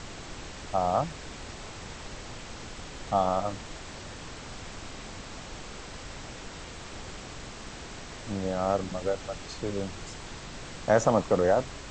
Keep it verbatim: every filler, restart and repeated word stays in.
हाँ हाँ। यार मगरमच्छ, ऐसा मत करो यार।